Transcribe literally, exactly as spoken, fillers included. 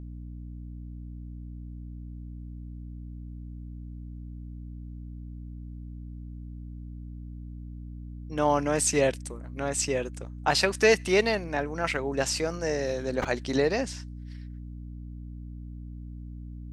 No, no es cierto, no es cierto. ¿Allá ustedes tienen alguna regulación de, de los alquileres?